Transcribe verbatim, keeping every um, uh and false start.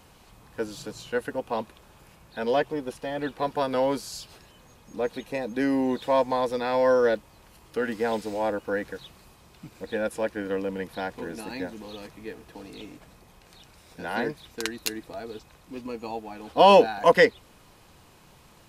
because it's a centrifugal pump, and likely the standard pump on those likely can't do twelve miles an hour at thirty gallons of water per acre. Okay, that's likely their limiting factor. Well, is nine's the, about I could get with twenty-eight. Nine? thirty, thirty-five with my valve wide open. Oh, okay.